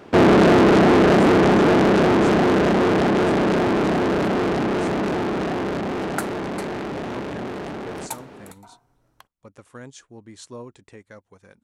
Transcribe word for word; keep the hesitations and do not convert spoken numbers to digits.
Some things, but the French will be slow to take up with it.